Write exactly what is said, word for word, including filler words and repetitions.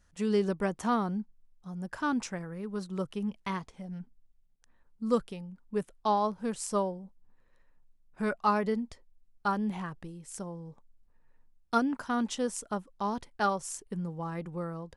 Julie Le Breton, on the contrary, was looking at him, looking with all her soul, her ardent, unhappy soul, unconscious of aught else in the wide world.